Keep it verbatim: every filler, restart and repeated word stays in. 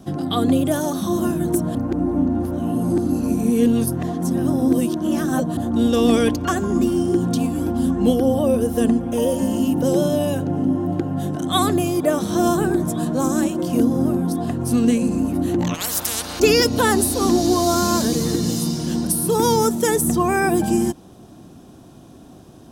I need a heart to heal. Lord, I need you more than ever. I need a heart like yours to live deep and so waters, so thirsty for you.